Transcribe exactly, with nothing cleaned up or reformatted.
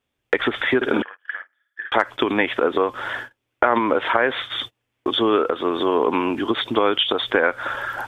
existiert in facto nicht. Also ähm, es heißt so, also so im Juristendeutsch, dass der